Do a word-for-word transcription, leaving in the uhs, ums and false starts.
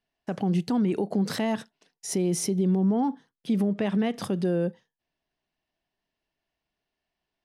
ça prend du temps, mais au contraire, c'est, c'est des moments qui vont permettre de,